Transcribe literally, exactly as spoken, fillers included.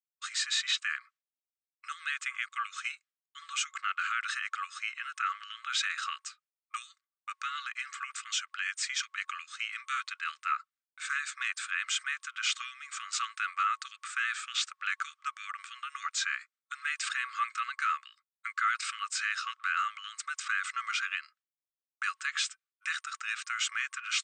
systeem. Nulmeting ecologie, onderzoek naar de huidige ecologie in het Amellander zeegat. Doel, bepalen invloed van suppleties op ecologie in buitendelta. Vijf meetframes meten de stroming van zand en water op vijf vaste plekken op de bodem van de Noordzee. Een meetframe hangt aan een kabel. Een kaart van het zeegat bij Ameland met vijf nummers erin. Beeldtekst, dertig drifters meten de